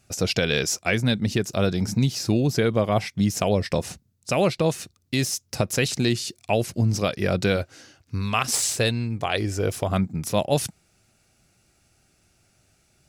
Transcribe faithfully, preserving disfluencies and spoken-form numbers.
erster Stelle ist. Eisen hat mich jetzt allerdings nicht so sehr überrascht wie Sauerstoff. Sauerstoff ist tatsächlich auf unserer Erde massenweise vorhanden. Zwar oft